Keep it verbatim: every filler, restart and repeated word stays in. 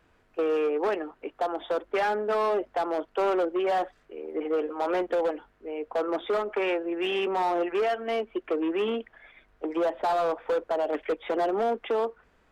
que bueno, estamos sorteando, estamos todos los días, eh, desde el momento, bueno, de conmoción que vivimos el viernes y que viví, el día sábado fue para reflexionar mucho,